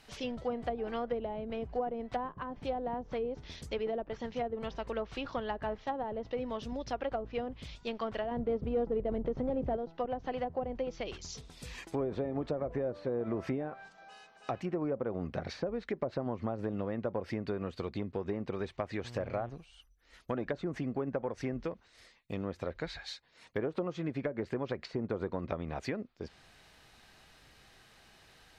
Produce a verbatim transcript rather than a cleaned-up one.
cincuenta y uno de la eme cuarenta hacia las seis debido a la presencia de un obstáculo fijo en la calzada. Les pedimos mucha precaución y encontrarán desvíos debidamente señalizados por la salida cuarenta y seis. Pues eh, muchas gracias, eh, Lucía. A ti te voy a preguntar, ¿sabes que pasamos más del noventa por ciento de nuestro tiempo dentro de espacios cerrados? Bueno, y casi un cincuenta por ciento en nuestras casas. Pero esto no significa que estemos exentos de contaminación.